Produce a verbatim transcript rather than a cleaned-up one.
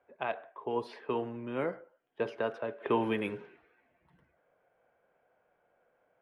at Coles-Hillmuir, just outside Kilwinning.